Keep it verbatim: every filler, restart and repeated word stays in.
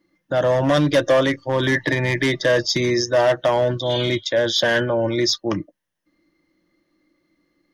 The Roman Catholic Holy Trinity Church is the town's only church and only school.